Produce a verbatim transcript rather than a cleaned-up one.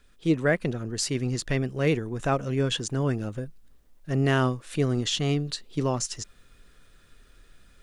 He had reckoned on receiving his payment later without Alyosha's knowing of it, and now, feeling ashamed, he lost his